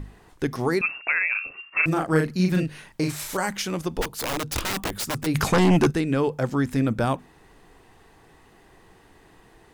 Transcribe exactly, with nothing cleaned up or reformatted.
The great have not read even a fraction of the books on the topics that they claim that they know everything about.